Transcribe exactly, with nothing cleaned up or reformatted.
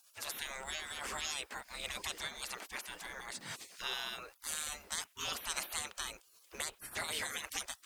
It was some really, really, you know, good drummers and professional drummers. Um, and that all said the same thing. Make sure you're maintaining